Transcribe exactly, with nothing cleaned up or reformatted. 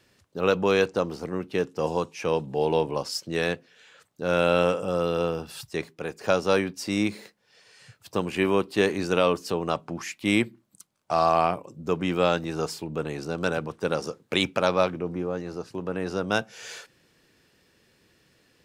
lebo je tam zhrnutie toho, čo bolo vlastne v těch predchádzajúcich v tom životě Izraelcov na pušti a dobývání zasľúbenej zeme, nebo teda príprava k dobývání zasľúbenej zeme.